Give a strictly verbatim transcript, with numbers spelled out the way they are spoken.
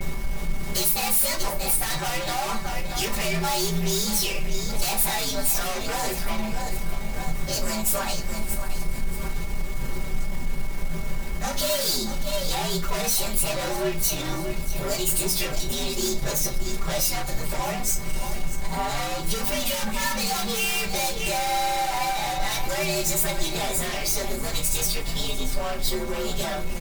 It's that simple, it's not hard at all. You pray to my you can be easier. That's how you install good. Midland Flight. Okay, any questions, head over to Police District Community, post a question up in the forums. Uh, feel free to drop a comment on here, but uh, I'm learning just like you guys are, so the Linux District Community forums are the way to go.